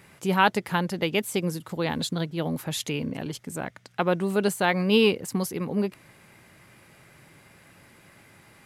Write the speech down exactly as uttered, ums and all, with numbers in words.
die harte Kante der jetzigen südkoreanischen Regierung verstehen, ehrlich gesagt. Aber du würdest sagen, nee, es muss eben umgekehrt.